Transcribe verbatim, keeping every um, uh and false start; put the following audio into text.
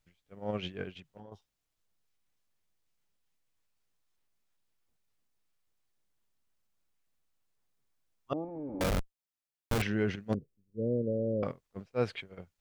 Justement, j'y j'y pense. Ah, je, lui je lui demande s'il vient, là, comme ça, parce que